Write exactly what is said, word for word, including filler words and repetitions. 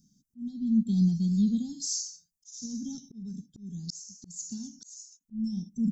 Una vintena de llibres sobre obertures d'escacs no